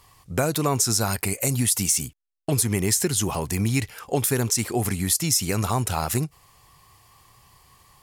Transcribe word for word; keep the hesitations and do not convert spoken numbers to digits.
Buitenlandse Zaken en Justitie. Onze minister Zouhal Demir ontfermt zich over justitie en handhaving